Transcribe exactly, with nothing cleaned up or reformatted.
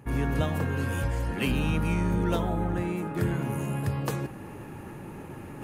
you lonely, leave you lonely, girl.